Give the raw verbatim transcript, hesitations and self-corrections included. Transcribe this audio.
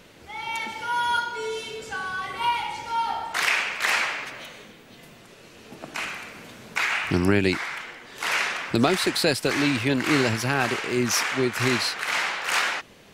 And really, the most success that Lee Hyun-il has had is with his